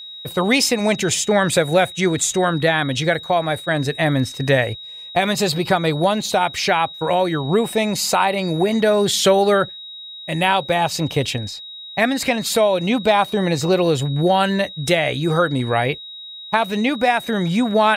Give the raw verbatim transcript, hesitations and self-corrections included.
If the recent winter storms have left you with storm damage, you got to call my friends at Emmons today. Emmons has become a one-stop shop for all your roofing, siding, windows, solar, and now baths and kitchens. Emmons can install a new bathroom in as little as one day. You heard me right. Have the new bathroom you want